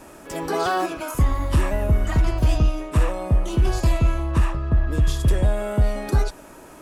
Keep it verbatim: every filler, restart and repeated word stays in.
Немного.